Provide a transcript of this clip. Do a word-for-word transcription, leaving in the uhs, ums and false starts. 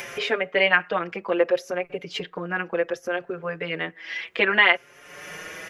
riesci a mettere in atto anche con le persone che ti circondano, con le persone a cui vuoi bene, che non è